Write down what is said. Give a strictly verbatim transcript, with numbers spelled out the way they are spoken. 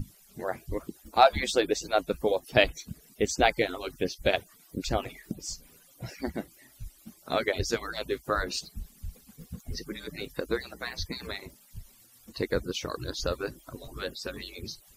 Right. Obviously, this is not the full effect. It's not going to look this bad. I'm telling you this. Okay, so we're going to do first is if we do any feathering in the mask, I may take up the sharpness of it a little bit, so use